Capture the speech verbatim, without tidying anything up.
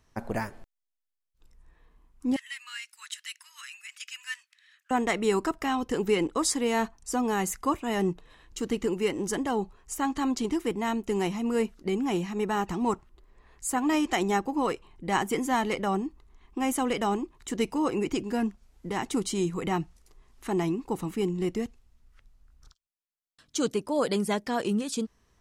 của Đảng. Nhận lời mời của Chủ tịch Quốc hội Nguyễn Thị Kim Ngân, đoàn đại biểu cấp cao Thượng viện Australia do ngài Scott Ryan, Chủ tịch Thượng viện dẫn đầu, sang thăm chính thức Việt Nam từ ngày hai mươi đến ngày hai mươi ba tháng một. Sáng nay tại nhà Quốc hội đã diễn ra lễ đón. Ngay sau lễ đón, Chủ tịch Quốc hội Nguyễn Thị Kim Ngân đã chủ trì hội đàm. Phản ánh của phóng viên Lê Tuyết. Chủ tịch Quốc hội đánh giá cao ý nghĩa chuyến